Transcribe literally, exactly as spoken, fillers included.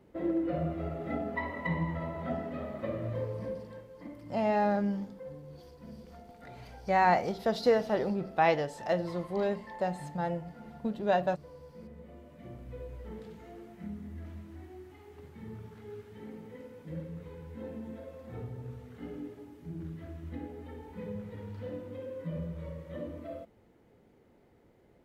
Ähm, ja, ich verstehe das halt irgendwie beides. Also sowohl, dass man gut über etwas